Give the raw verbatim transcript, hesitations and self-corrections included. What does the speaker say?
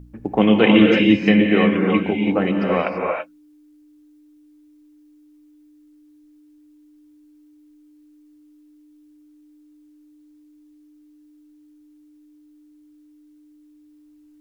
Bu konuda eğitildiklerini gördüm ilkokuldan itibaren.